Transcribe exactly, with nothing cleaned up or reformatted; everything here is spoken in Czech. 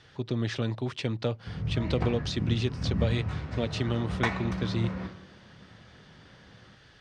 tu myšlenku, v čem to, v čem to bylo přiblížit třeba i mladším hemofilikům, kteří